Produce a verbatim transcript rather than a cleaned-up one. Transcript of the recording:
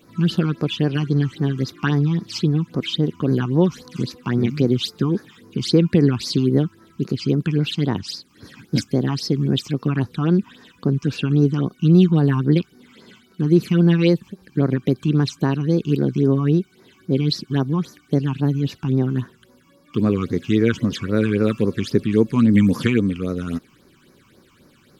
no solo por ser Radio Nacional de España, sino por ser con la voz de España, que eres tú, que siempre lo has sido y que siempre lo serás. Estarás en nuestro corazón con tu sonido inigualable. Lo dije una vez, lo repetí más tarde y lo digo hoy, eres la voz de la radio española. Toma lo que quieras, Montserrat, de verdad, porque este piropo ni mi mujer me lo ha dado.